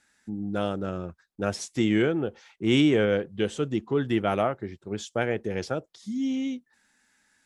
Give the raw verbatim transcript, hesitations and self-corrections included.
en, en citer une. Et euh, de ça découlent des valeurs que j'ai trouvées super intéressantes qui